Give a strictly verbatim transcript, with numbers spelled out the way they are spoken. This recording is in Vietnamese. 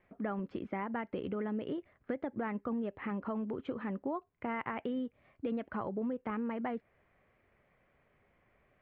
hợp đồng trị giá ba tỷ đô la Mỹ với Tập đoàn Công nghiệp Hàng không Vũ trụ Hàn Quốc K A I để nhập khẩu bốn mươi tám máy bay